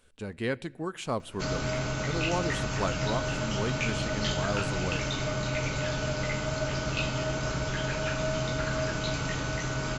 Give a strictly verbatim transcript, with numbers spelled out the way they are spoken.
Gigantic workshops were built, and a water supply brought from Lake Michigan miles away.